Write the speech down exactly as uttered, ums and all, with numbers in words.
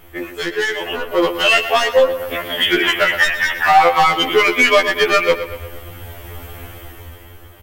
For the Philip Bible, I was going to see if I could get under